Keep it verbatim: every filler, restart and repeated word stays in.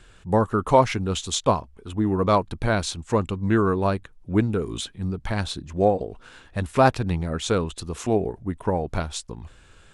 Barker cautioned us to stop as we were about to pass in front of mirror-like windows in the passage wall, and flattening ourselves to the floor, we crawled past them.